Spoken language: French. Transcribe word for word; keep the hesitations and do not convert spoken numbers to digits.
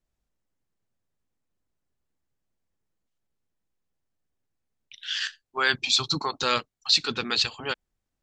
Ouais, puis surtout quand t'as, aussi quand ta matière première.